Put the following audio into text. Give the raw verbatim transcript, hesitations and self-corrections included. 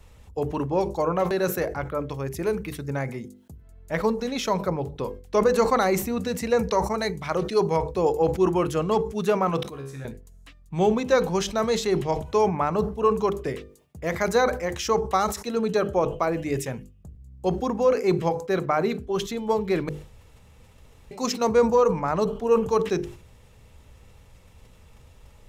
অপূর্ব corona ভাইরাসে আক্রান্ত হয়েছিলেন কিছুদিন আগেই। এখন তিনি শঙ্কামুক্ত। তবে যখন আইসিইউতে ছিলেন তখন এক ভারতীয় ভক্ত অপূর্বর জন্য পূজা মানত করেছিলেন। মৌমিতা ঘোষ নামে সেই ভক্ত মানত পূরণ করতে এক হাজার একশো পাঁচ কিলোমিটার পথ পাড়ি দিয়েছেন। অপূর্বর এই ভক্তের বাড়ি পশ্চিমবঙ্গের। একুশ নভেম্বর মানত পূরণ করতে